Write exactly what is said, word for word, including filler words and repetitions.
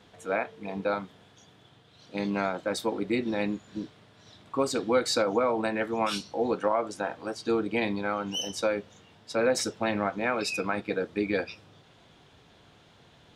to that, and um, and uh, that's what we did. And then because it works so well, then everyone, all the drivers, that let's do it again, you know. And, and so so that's the plan right now, is to make it a bigger